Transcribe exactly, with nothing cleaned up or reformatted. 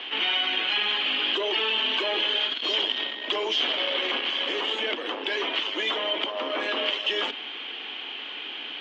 Go, go, go, go, shawty. It's your birthday. We gon' party like it's